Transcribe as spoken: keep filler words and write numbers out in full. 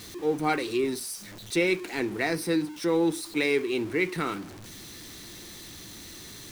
over his cheek and Brazil chose Clive in return.